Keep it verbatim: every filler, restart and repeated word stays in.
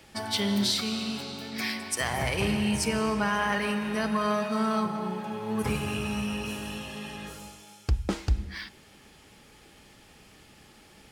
珍惜在一九八零的漠河无敌。